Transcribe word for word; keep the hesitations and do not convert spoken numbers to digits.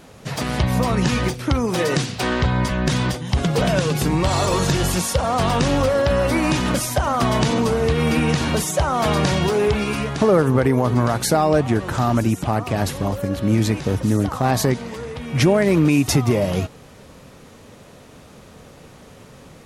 If only he could prove it. Well, tomorrow's just a song away, a song away, a song away. Hello, everybody. Welcome to Rock Solid, your comedy podcast for all things music, both new and classic. Joining me today